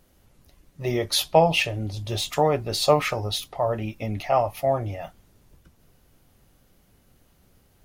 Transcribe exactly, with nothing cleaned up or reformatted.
The expulsions destroyed the Socialist Party in California.